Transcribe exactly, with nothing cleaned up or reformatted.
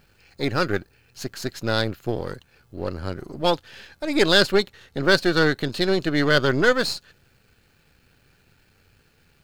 eight hundred, six six nine, four one hundred. Walt, and again, last week, investors are continuing to be rather nervous